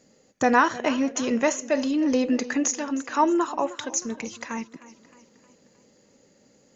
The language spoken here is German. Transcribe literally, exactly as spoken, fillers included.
Danach erhielt die in West-Berlin lebende Künstlerin kaum noch Auftrittsmöglichkeiten.